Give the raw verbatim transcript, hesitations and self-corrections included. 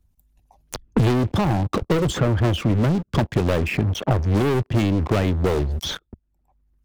The park also has remote populations of European grey wolves.